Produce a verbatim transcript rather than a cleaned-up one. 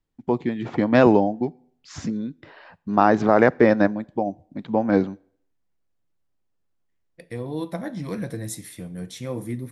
Um pouquinho de filme é longo, sim, mas vale a pena, é muito bom, muito bom mesmo. Eu tava de olho até nesse filme. Eu tinha ouvido